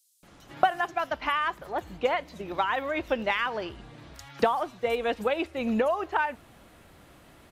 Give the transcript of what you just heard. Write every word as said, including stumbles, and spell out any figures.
But enough about the past, let's get to the rivalry finale. Dallas Davis wasting no time